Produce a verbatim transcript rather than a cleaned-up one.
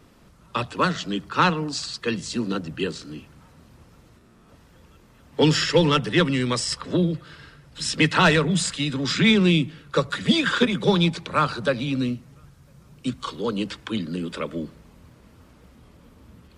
Отважный Карл скользил над бездной. Он шел на древнюю Москву, взметая русские дружины, как вихрь гонит прах долины и клонит пыльную траву.